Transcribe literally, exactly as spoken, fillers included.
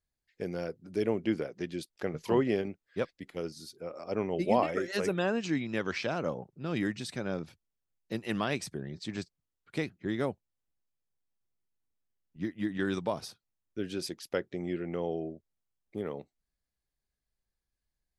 And that they don't do that. They just kind of throw you in. Yep. Because uh, I don't know you why. Never, as like, a manager, you never shadow. No, you're just kind of, in, in my experience, you're just, okay, here you go. You're, you're, you're the boss. They're just expecting you to know, you know,